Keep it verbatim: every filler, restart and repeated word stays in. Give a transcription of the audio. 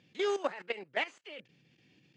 You have been bested.